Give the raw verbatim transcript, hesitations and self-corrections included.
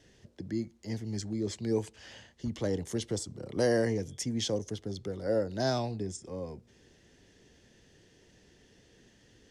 The big infamous Will Smith, he played in Fresh Prince of Bel-Air. He has a T V show, The Fresh Prince of Bel-Air. Now, there's uh,